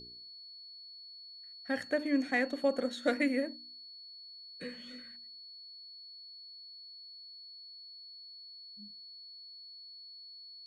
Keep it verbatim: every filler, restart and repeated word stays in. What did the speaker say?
هختفي من حياته فترة شوية.